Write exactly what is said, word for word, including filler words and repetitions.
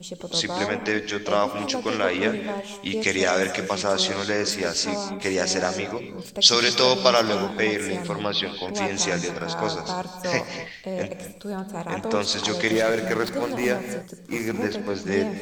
się podobał. Simplemente yo trabajo mucho con la I A y quería ver qué pasaba si uno le decía si quería ser amigo, sobre todo para luego pedirle información confidencial de otras cosas. Entonces yo quería ver qué respondía y después de